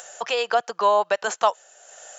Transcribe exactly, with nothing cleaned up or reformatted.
Okay, got to go. Better stop.